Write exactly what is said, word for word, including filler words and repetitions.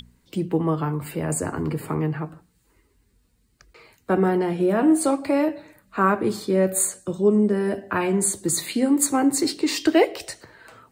die Bumerang-Ferse angefangen habe. Bei meiner Herrensocke habe ich jetzt Runde eins bis vierundzwanzig gestrickt